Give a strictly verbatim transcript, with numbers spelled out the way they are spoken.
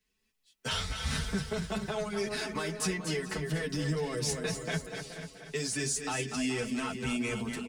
My tip here compared to yours is this idea of not being able to